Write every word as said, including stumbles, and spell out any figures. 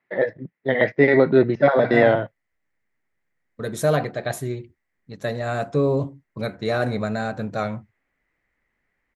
Yang S D udah bisa berarti ya. Nah, udah bisa lah kita kasih ditanya tuh pengertian gimana tentang